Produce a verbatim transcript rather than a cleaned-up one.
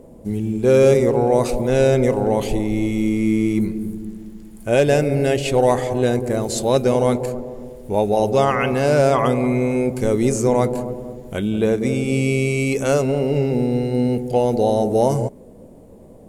بسم الله الرحمن الرحيم ألم نشرح لك صدرك ووضعنا عنك وزرك الذي أنقض ظهرك